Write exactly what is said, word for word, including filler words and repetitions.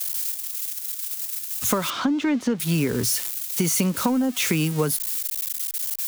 For hundreds of years, the cinchona tree was